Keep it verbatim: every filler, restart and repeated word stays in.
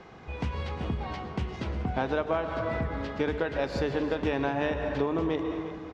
Hyderabad cricket association का कहना है दोनों में